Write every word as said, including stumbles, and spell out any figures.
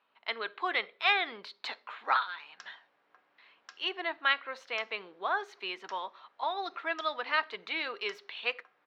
and would put an end to crime. Even if microstamping was feasible, all a criminal would have to do is pick